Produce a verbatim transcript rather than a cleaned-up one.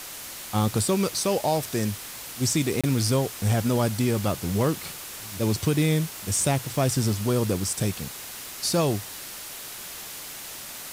Because uh, so so often we see the end result and have no idea about the work that was put in, the sacrifices as well that was taken. So